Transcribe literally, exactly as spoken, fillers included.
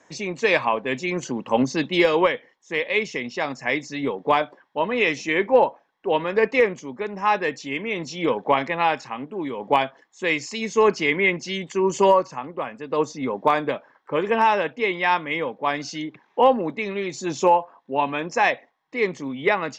性最好的金属铜是第二位，所以 A 选项材质有关。我们也学过，我们的电阻跟它的截面积有关，跟它的长度有关，所以 C 说截面积，猪说长短，这都是有关的。可是跟它的电压没有关系。欧姆定律是说我们在电阻一样的情